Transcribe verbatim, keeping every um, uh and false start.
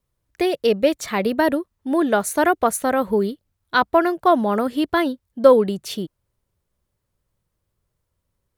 ତେ ଏବେ ଛାଡ଼ିବାରୁ ମୁଁ ଲସରପସର ହୋଇ, ଆପଣଙ୍କ ମଣୋହି ପାଇଁ ଦୌଡ଼ିଛି ।